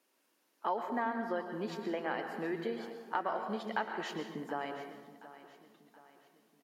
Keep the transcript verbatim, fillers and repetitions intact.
Aufnahmen sollten nicht länger als nötig, aber auch nicht abgeschnitten sein.